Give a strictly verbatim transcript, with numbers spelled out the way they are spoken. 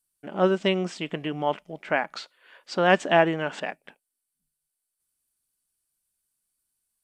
And other things, you can do multiple tracks. So that's adding an effect.